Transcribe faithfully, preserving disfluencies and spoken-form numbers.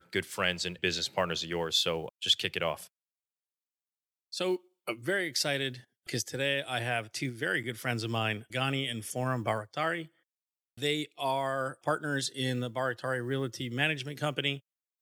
good friends and business partners of yours. So just kick it off. So I'm very excited because today I have two very good friends of mine, Ghani and Forum Barakhtari. They are partners in the Barakhtari Realty Management Company.